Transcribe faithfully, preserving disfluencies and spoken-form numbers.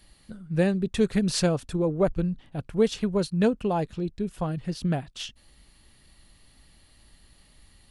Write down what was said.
then betook himself to a weapon at which he was not likely to find his match.